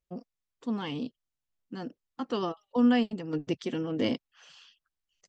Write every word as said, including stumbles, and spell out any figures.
都内、なん、あとはオンラインでもできるので、